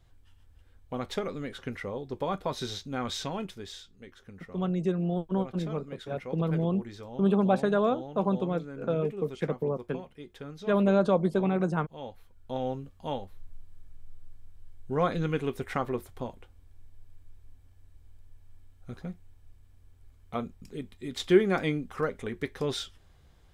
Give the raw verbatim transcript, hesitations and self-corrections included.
When I turn up the mix control, the bypass is now assigned to this mix control. তোমার নিজের মনও নির্ভর করবে। তোমার মন তুমি যখন বাসায় যাবে তখন তোমার সেটা প্রভাব ফেলবে। যেমন দেখা যাচ্ছে অফিসে কোনো একটা ঝামেলা off on off right in the middle of the travel of the pot. Okay? And it it's doing that incorrectly because